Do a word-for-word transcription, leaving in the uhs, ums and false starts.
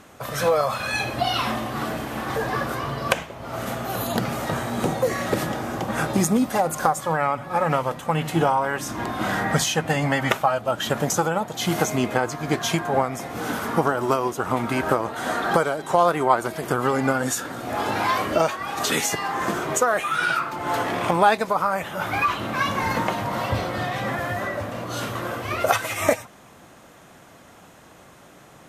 As well. These knee pads cost around, I don't know, about twenty-two dollars with shipping, maybe five bucks shipping. So they're not the cheapest knee pads. You could get cheaper ones over at Lowe's or Home Depot. But uh, quality-wise, I think they're really nice. Uh, jeez. Sorry. I'm lagging behind. Okay.